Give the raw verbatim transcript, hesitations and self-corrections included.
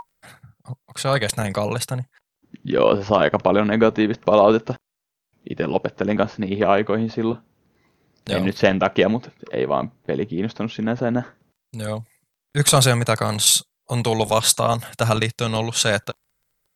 Onko se oikeasti näin kallista? Niin? Joo, se saa aika paljon negatiivista palautetta. Itse lopettelin kanssa niihin aikoihin silloin. Joo. En nyt sen takia, mutta ei vaan peli kiinnostanut sinänsä enää. Joo. Yksi asia, mitä kans on tullut vastaan tähän liittyen on ollut se, että